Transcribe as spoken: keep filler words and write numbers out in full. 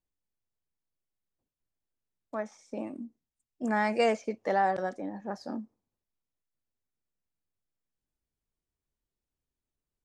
Pues sí, nada que decirte, la verdad, tienes razón.